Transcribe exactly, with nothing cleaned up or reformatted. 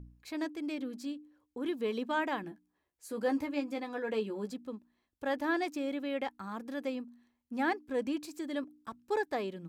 ഭക്ഷണത്തിൻറെ രുചി ഒരു വെളിപാടാണ്. സുഗന്ധവ്യഞ്ജനങ്ങളുടെ യോജിപ്പും പ്രധാന ചേരുവയുടെ ആർദ്രതയും ഞാൻ പ്രതീക്ഷിച്ചതിലും അപ്പുറത്തായിരുന്നു.